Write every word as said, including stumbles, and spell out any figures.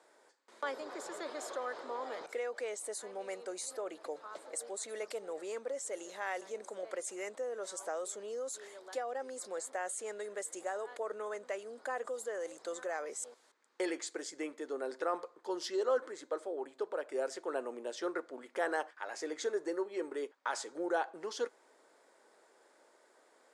Creo que este es un momento histórico. Es posible que en noviembre se elija a alguien como presidente de los Estados Unidos que ahora mismo está siendo investigado por noventa y un cargos de delitos graves. El expresidente Donald Trump, considerado el principal favorito para quedarse con la nominación republicana a las elecciones de noviembre, asegura no ser